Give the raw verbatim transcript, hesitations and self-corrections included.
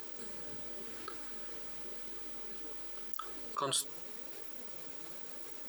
Const